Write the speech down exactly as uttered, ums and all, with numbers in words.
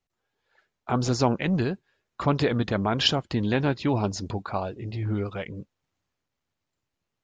Am Saisonende konnte er mit der Mannschaft den Lennart-Johansson-Pokal in die Höhe recken.